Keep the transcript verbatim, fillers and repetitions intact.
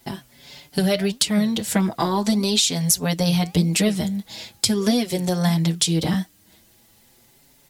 who had returned from all the nations where they had been driven to live in the land of Judah.